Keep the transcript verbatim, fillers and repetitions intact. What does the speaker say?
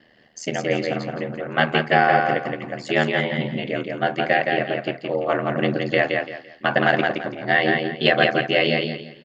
sino que ellos son informática, telecomunicaciones, ingeniería automática y a partir, o a lo mejor industrial, matemáticas también hay, y a partir de ahí